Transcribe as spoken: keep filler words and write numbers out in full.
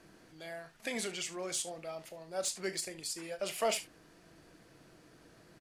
there. Things are just really slowing down for him. That's the biggest thing you see. As a freshman,